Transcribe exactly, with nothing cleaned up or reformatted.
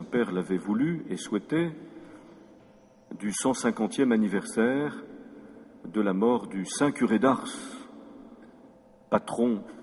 Mon père l'avait voulu et souhaitait, du cent cinquantième anniversaire de la mort du saint curé d'Ars, patron